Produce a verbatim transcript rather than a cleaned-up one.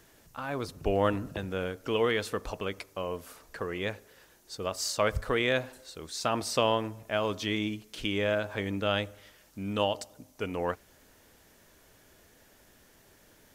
I was born in the glorious Republic of Korea. So that's South Korea, so Samsung, L G, Kia, Hyundai, not the North.